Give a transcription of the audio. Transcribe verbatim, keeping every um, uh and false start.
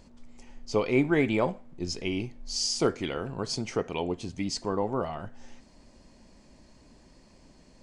So A radial is A circular or centripetal, which is V squared over R.